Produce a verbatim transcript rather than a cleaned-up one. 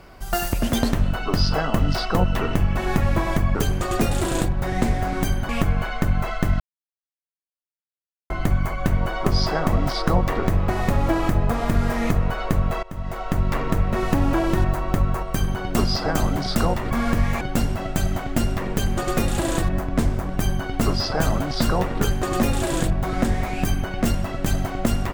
The Sound Sculptor. The Sound Sculptor. The Sound Sculptor. The Sound Sculptor.